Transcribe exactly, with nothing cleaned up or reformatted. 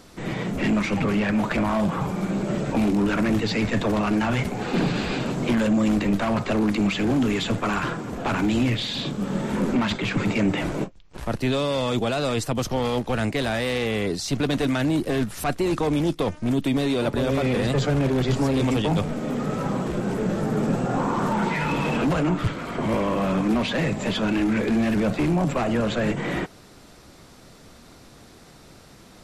Nosotros ya hemos quemado, como vulgarmente se dice, todas las naves y lo hemos intentado hasta el último segundo y eso para, para mí es más que suficiente. Partido igualado, estamos con, con Anquela, ¿eh? Simplemente el, mani, el fatídico minuto, minuto y medio de la primera parte. ¿eh? Eso es nerviosismo del equipo. Oyendo. Bueno, o, no sé, exceso de nerviosismo, fallos... Eh.